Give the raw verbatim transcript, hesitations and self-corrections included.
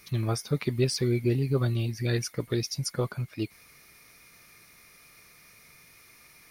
На Ближнем Востоке без урегулирования израильско-палестинского конфликта.